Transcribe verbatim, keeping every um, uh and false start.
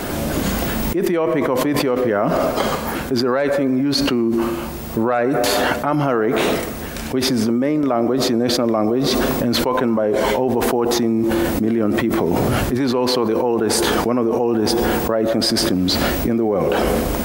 Ethiopic of Ethiopia is a writing used to write Amharic, which is the main language, the national language, and spoken by over fourteen million people. It is also the oldest, one of the oldest writing systems in the world.